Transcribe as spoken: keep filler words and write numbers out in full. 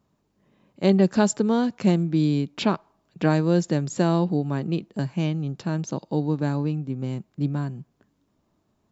and the customer can be truck drivers themselves who might need a hand in times of overwhelming demand demand